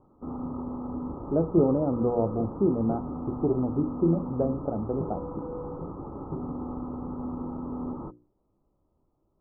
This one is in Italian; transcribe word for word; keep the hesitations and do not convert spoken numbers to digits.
L'azione andò a buon fine, ma ci furono vittime da entrambe le parti.